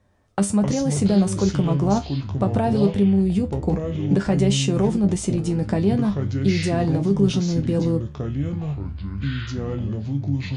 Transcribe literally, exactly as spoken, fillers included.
Осмотрела себя насколько могла, поправила прямую юбку, доходящую ровно до середины колена, и идеально выглаженную белую